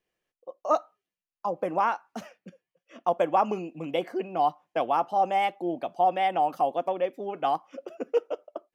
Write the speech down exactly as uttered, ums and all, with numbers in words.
เออเอาเป็นว่า เอาเป็นว่ามึงมึงได้ขึ้นเนาะแต่ว่าพ่อแม่กูกับพ่อแม่น้องเขาก็ต้องได้พูดเนาะ